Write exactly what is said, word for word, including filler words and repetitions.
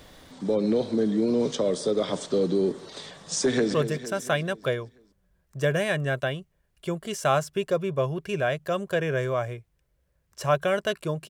project सां sign up कयो जॾहिं अञा ताईं क्योंकि सास भी कभी बहू थी लाइ कम करे रहियो आहे, छाकाणि त क्योंकि